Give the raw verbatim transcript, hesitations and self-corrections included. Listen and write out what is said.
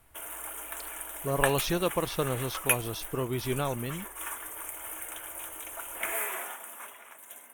La relació de persones excloses provisionalment